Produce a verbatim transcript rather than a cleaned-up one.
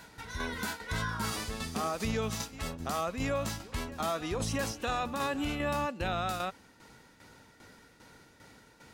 Adiós, adiós, adiós y hasta mañana.